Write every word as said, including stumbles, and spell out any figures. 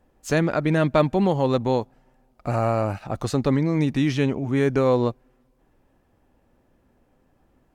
Chcem, aby nám Pán pomohol, lebo a, ako som to minulý týždeň uviedol,